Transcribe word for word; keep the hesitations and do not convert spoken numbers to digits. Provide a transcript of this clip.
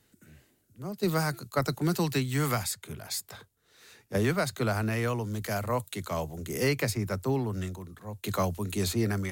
me oltiin vähän, kato, kun me tultiin Jyväskylästä. Ja Jyväskylähän ei ollut mikään rokkikaupunki, eikä siitä tullut niin kuin rokkikaupunkia siinä mielessä.